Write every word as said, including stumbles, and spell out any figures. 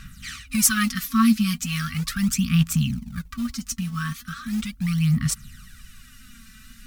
who signed a five-year deal in twenty eighteen, reported to be worth one hundred million dollars.